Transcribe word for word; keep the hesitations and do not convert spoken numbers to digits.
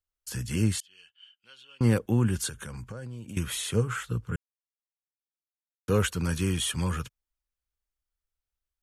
Действия, название улицы, компании и все, что происходит. То, что, надеюсь, может